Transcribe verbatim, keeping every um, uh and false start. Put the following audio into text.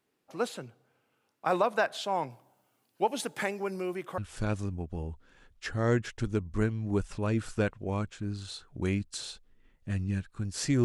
Listen, I love that song. What was the Penguin movie? Unfathomable, charged to the brim with life that watches, waits, and yet conceals.